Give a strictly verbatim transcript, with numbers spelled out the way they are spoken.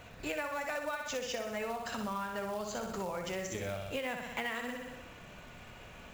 you know, like I watch your show and they all come on, they're all so gorgeous. Yeah. And, you know, and I'm